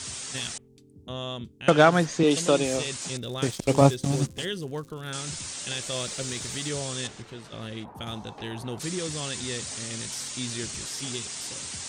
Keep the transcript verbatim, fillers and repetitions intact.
Now, um, jogar, mas se a história in the last Discord, there's a workaround, and I thought I'd make a video on it because I found that there's no videos on it yet, and it's easier to see it. So